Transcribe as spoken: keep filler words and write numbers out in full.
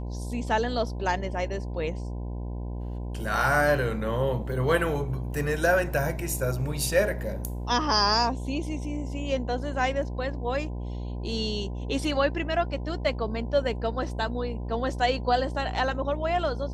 si salen los planes ahí después. Claro, no, pero bueno, tenés la ventaja que estás muy cerca. Ajá, sí, sí, sí, sí, entonces ahí después voy y, y si voy primero que tú, te comento de cómo está muy, cómo está y cuál está, a lo mejor voy a los dos